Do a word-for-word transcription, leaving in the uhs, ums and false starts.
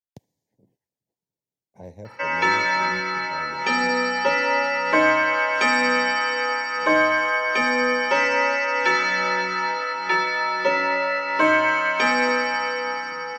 I have the